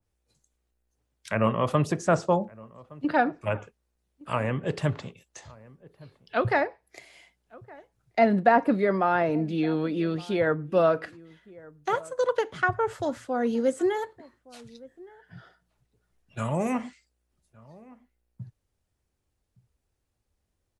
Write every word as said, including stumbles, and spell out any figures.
I don't know if I'm successful. I don't know if I'm okay. But I am attempting it. I am attempting it. Okay. Okay. And in the back of your mind, you you hear book. That's a little bit powerful for you, isn't it? No. No.